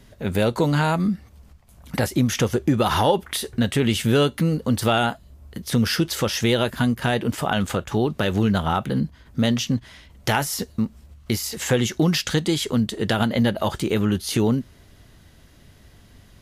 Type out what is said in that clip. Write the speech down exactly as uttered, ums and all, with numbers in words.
Wirkung haben, dass Impfstoffe überhaupt natürlich wirken, und zwar zum Schutz vor schwerer Krankheit und vor allem vor Tod bei vulnerablen Menschen. Das ist völlig unstrittig und daran ändert auch die Evolution